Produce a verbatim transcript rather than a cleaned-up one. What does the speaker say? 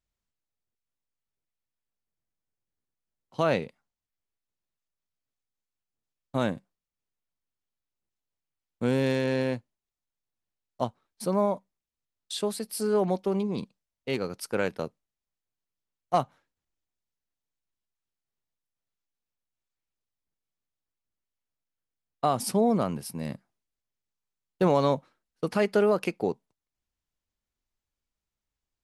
はい。はい。えー、あ、その小説をもとに映画が作られた。あ、あ、そうなんですね。でもあの、タイトルは結構